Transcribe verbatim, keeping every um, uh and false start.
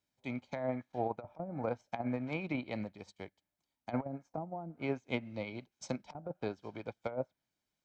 in caring for the homeless and the needy in the district. And when someone is in need, St Tabitha's will be the first